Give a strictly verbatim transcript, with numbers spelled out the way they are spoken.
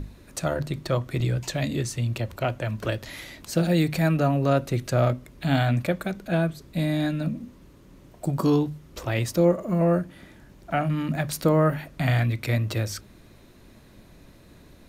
Start TikTok video trend using CapCut template. So you can download TikTok and CapCut apps in Google Play Store or um, App Store, and you can just